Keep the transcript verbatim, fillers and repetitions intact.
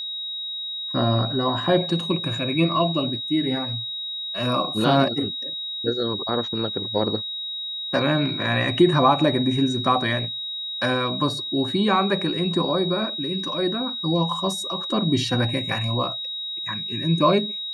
فلو حابب تدخل كخارجين افضل بكتير يعني. آه، ف لا لازم، لازم ابقى اعرف منك الحوار ده. تمام يعني اكيد هبعت لك الديتيلز بتاعته يعني. آه بص، وفي عندك الان تي اي بقى. الان تي اي ده هو خاص اكتر بالشبكات، يعني هو يعني الان تي اي